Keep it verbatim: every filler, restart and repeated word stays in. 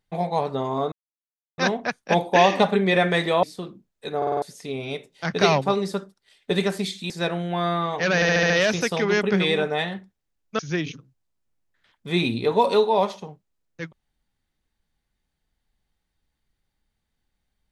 concordando. Concordo que a primeira é melhor, isso não é suficiente. Ah, Eu tenho, calma. falando nisso, eu eu tenho que assistir. Fizeram uma, Era uma essa que extensão eu do ia primeira, perguntar. né? Não, desejo. Vi, eu, go- eu gosto.